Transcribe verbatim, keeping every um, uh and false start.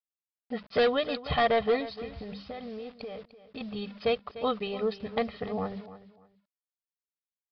D ttawil yettḥaraben si temsalmit i d-yettak ufirus n influenza.